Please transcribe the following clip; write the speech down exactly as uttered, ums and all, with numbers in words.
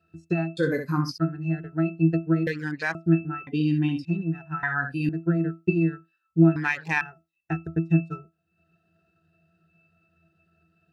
stature that comes from inherited ranking, the greater your investment might be in maintaining that hierarchy, and the greater fear one might have at the potential